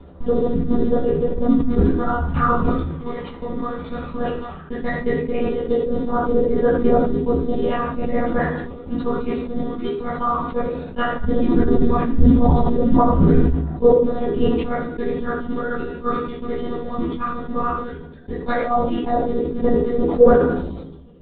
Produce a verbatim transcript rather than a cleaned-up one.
Despite all the evidence that is in the